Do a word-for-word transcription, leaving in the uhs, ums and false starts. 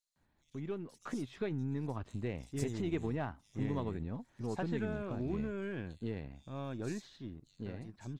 뭐 이런 큰 이슈가 있는 것 같은데 예, 대체 이게 뭐냐 궁금하거든요. 예. 이거 어떤 사실은 얘기입니까? 오늘 예. 어, 열 시 예. 잠시